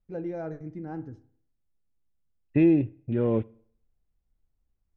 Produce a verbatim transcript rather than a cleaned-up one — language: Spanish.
la Liga Argentina antes. Sí, yo